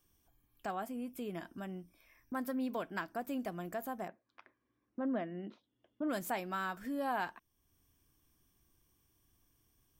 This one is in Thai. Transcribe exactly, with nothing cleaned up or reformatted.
แต่ว่าซีรีส์จีนอ่ะมันมันจะมีบทหนักก็จริงแต่มันก็จะแบบมันเหมือนมันเหมือนใส่มาเพื่อ